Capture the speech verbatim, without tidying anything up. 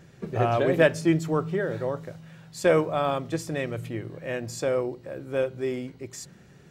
Uh, right. We've had students work here at Orca. So um, just to name a few. And so uh, the, the ex